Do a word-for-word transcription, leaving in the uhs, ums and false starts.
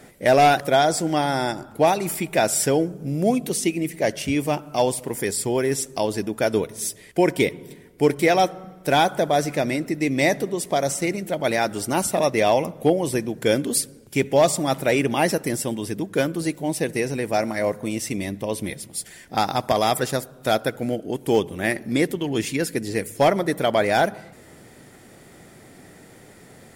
ela traz uma qualificação muito significativa aos professores, aos educadores. Por quê? Porque ela trata basicamente de métodos para serem trabalhados na sala de aula com os educandos, que possam atrair mais atenção dos educandos e, com certeza, levar maior conhecimento aos mesmos. A, a palavra já trata como o todo, né? Metodologias, quer dizer, forma de trabalhar